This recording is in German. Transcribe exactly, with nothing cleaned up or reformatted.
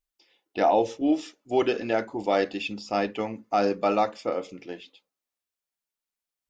Der Aufruf wurde in der kuwaitischen Zeitung Al-Balagh veröffentlicht.